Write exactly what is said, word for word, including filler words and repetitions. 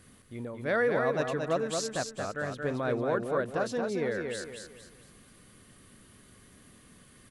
You know very well that your brother's stepdaughter has been my ward for a dozen years.